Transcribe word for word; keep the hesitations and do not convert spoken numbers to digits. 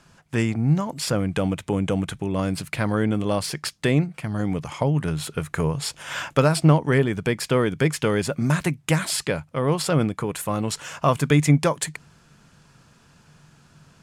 The not-so-indomitable, indomitable Lions of Cameroon in the last sixteen. Cameroon were the holders, of course. But that's not really the big story. The big story is that Madagascar are also in the quarterfinals after beating Doctor